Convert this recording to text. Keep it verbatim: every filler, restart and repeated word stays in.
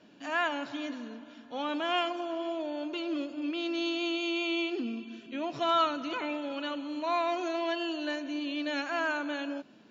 الآخر وما هم بمؤمنين يخادعون الله والذين آمنوا